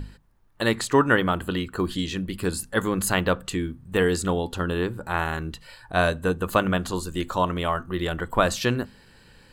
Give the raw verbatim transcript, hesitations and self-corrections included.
an extraordinary amount of elite cohesion because everyone signed up to there is no alternative, and uh, the, the fundamentals of the economy aren't really under question.